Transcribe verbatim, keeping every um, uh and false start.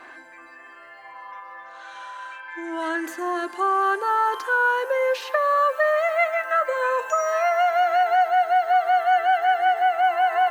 Once upon a time is showing the way.